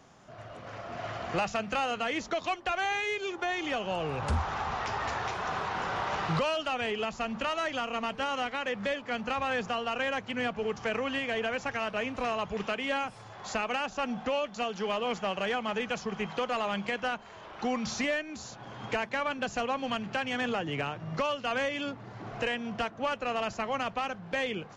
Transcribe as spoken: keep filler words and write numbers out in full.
La centrada d'Isco, compta Bale, Bale i el gol. Gol de Bale, la centrada i la rematada de Gareth Bale, que entrava des del darrere. Aquí no hi ha pogut fer Rulli, gairebé s'ha quedat a dintre de la porteria. S'abracen tots els jugadors del Real Madrid, ha sortit tot a la banqueta, conscients que acaben de salvar momentàniament la Lliga. Gol de Bale, trenta-quatre de la segona part, Bale